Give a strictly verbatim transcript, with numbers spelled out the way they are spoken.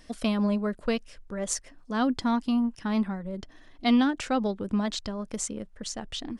The family were quick, brisk, loud-talking, kind-hearted, and not troubled with much delicacy of perception.